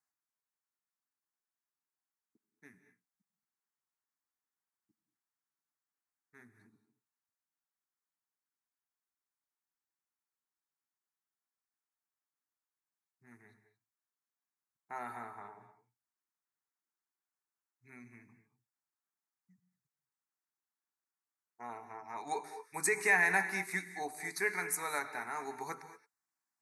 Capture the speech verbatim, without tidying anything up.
हम्म हम्म हम्म। हम्म हम्म। हाँ हाँ हाँ। हम्म हम्म। हाँ हाँ हाँ, वो मुझे क्या है ना कि फ्यू, वो फ्यूचर ट्रंक्स वाला था ना, वो बहुत